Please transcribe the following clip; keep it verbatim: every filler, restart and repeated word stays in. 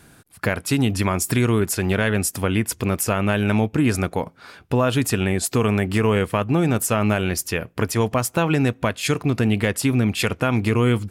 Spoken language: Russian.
В картине демонстрируется неравенство лиц по национальному признаку. Положительные стороны героев одной национальности противопоставлены подчеркнуто негативным чертам героев